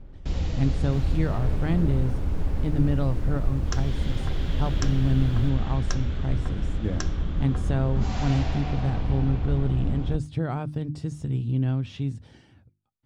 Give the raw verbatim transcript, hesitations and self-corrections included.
And so here our friend is in the middle of her own crisis, helping women who are also in crisis. Yeah. And so when I think of that vulnerability and just her authenticity, you know, she's